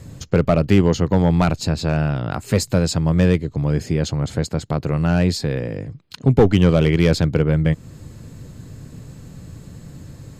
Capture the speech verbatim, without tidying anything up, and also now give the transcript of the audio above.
os preparativos ou como marchas a, a festa de San Mamede, que, como dicía, son as festas patronais, e un pouquiño de alegría sempre ben ben.